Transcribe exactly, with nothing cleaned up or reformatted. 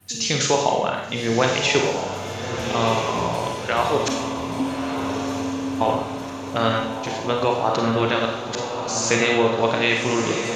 是听说好玩，因为我也没去过。呃，然后，好，嗯，就是温哥华、多伦多这样的 city，我我感觉也不如。